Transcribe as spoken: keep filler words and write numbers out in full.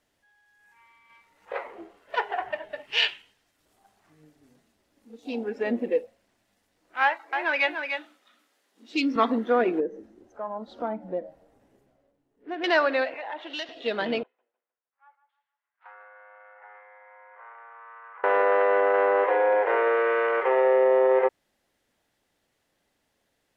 The machine resented it. Alright, hang on again, hang on again. The machine's not enjoying this. It's gone on strike a bit. Let me know when you're... I should lift Jim, I think.